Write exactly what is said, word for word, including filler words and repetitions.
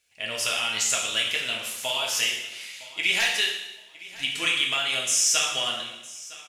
and also Anish Sabalenka, the number five seed. If you had to be putting your money on someone